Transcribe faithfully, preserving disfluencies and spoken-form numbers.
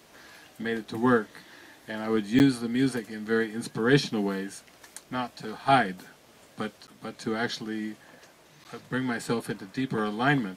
made it to work. And I would use the music in very inspirational ways, not to hide, but, but to actually bring myself into deeper alignment